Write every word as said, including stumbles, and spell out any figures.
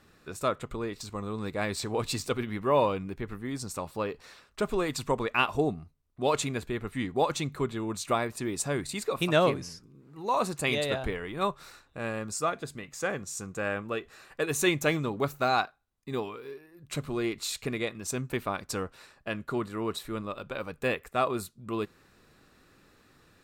the start, Triple H is one of the only guys who watches W W E Raw and the pay-per-views and stuff. Like, Triple H is probably at home watching this pay-per-view, watching Cody Rhodes drive to his house. He's got he knows. lots of time yeah, to prepare, yeah. you know? Um, so that just makes sense. And, um, like, at the same time, though, with that, you know, Triple H kind of getting the sympathy factor and Cody Rhodes feeling like a bit of a dick, that was really